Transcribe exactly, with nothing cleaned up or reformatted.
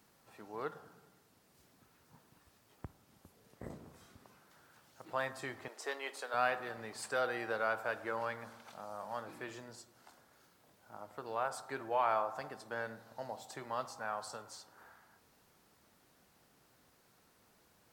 if you would. I plan to continue tonight in the study that I've had going uh, on Ephesians uh, for the last good while. I think it's been almost two months now since